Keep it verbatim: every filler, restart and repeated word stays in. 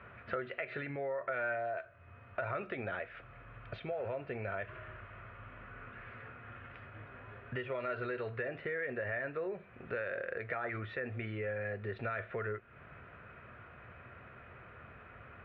So it's actually more uh, a hunting knife, a small hunting knife. This one has a little dent here in the handle. The guy who sent me uh, this knife for the